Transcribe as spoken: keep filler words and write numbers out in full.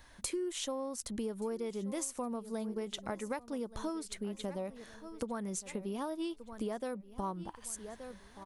Two shoals to be avoided in this form of language are directly opposed to each other. The one is triviality, the other bombast.